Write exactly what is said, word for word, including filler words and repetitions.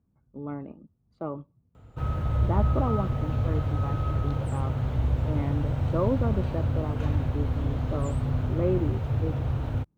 learning. So that's what I want to encourage you guys to think about. And those are the steps that I want to give you. So ladies, if